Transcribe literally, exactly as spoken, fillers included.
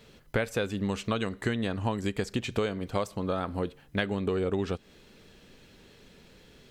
Persze ez így most nagyon könnyen hangzik, ez kicsit olyan, mintha azt mondanám, hogy ne gondolj a rózsa